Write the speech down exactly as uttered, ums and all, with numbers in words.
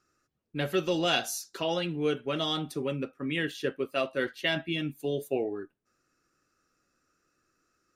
Nevertheless, Collingwood went on to win the premiership without their champion full forward.